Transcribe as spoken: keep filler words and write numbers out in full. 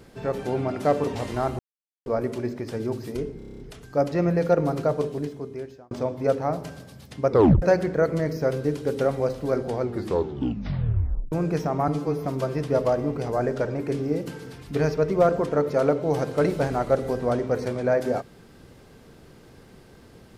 Truck को मनकापुर भवनाथ वाली police के सहयोग से कब्जे में लेकर मनकापुर पुलिस को देर शाम सौंप दिया था। बताया जाता है कि ट्रक में एक संदिग्ध ड्रम वस्तु अल्कोहल के साथ उनके सामान को संबंधित व्यापारियों के हवाले करने के लिए बृहस्पतिवार को ट्रक चालक को हथकड़ी पहनाकर कोतवाली परिसर में लाया गया।